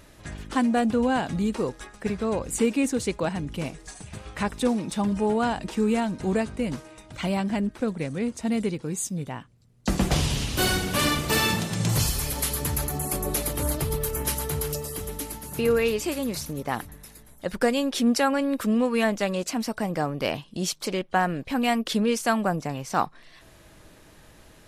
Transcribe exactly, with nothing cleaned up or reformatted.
한반도와 미국 그리고 세계 소식과 함께 각종 정보와 교양, 오락 등 다양한 프로그램을 전해드리고 있습니다. 비오에이 세계뉴스입니다. 북한인 김정은 국무위원장이 참석한 가운데 이십칠 일 밤 평양 김일성 광장에서